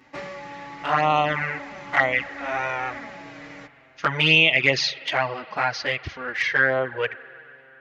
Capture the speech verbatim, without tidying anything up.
Um, alright, um, for me, I guess childhood classic for sure would